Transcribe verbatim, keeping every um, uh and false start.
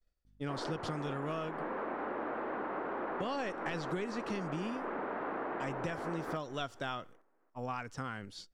you know, slips under the rug. But as great as it can be, I definitely felt left out a lot of times.